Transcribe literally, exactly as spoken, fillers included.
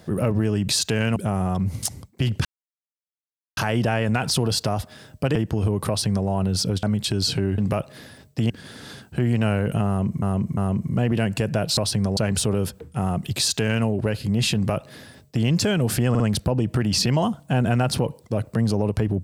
a really stern, um, big payday and that sort of stuff. But people who are crossing the line as, as amateurs who, but the who, you know, um, um, um, maybe don't get that crossing the same sort of um, external recognition, but the internal feeling's probably pretty similar. And, and that's what like brings a lot of people